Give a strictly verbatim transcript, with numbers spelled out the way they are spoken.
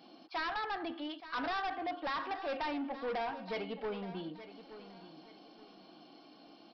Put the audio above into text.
చాలా మందికి అమరావతిలో ఫ్లాట్ల కేటాయింపు కూడా జరిగిపోయింది.